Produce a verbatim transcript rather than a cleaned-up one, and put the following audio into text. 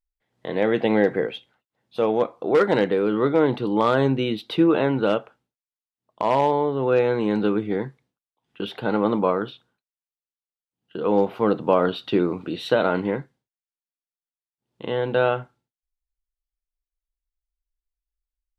and everything reappears. So what we're going to do is we're going to line these two ends up all the way on the ends over here, just kind of on the bars. So for the bars to be set on here. And uh,